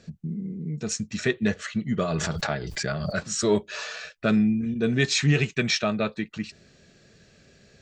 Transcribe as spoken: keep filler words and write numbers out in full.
da sind die Fettnäpfchen überall verteilt. Ja, also dann, dann wird es schwierig, den Standard wirklich